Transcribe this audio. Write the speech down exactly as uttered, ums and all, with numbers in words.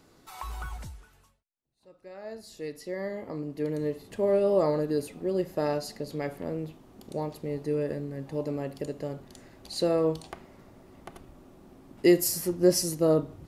What's up guys, Shades here. I'm doing a new tutorial. I want to do this really fast because my friend wants me to do it and I told him I'd get it done. So, it's this is the